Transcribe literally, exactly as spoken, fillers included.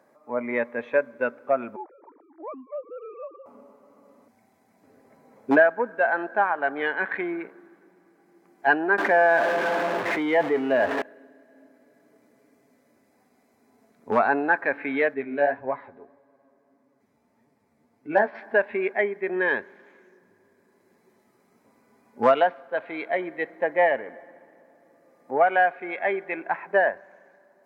وليتشدد قلبك. لا بد أن تعلم يا أخي أنك في يد الله، وأنك في يد الله وحده، لست في أيدي الناس، ولست في أيدي التجارب، ولا في أيدي الأحداث.